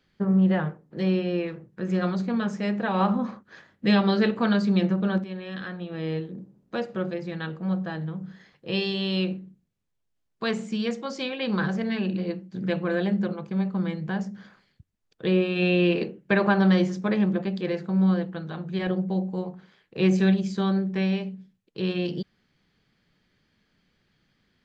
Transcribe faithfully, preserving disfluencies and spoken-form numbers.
No, mira, eh, pues digamos que más que de trabajo, digamos el conocimiento que uno tiene a nivel, pues profesional como tal, ¿no? Eh, pues sí es posible y más en el, eh, de acuerdo al entorno que me comentas. Eh, pero cuando me dices, por ejemplo, que quieres como de pronto ampliar un poco ese horizonte, eh,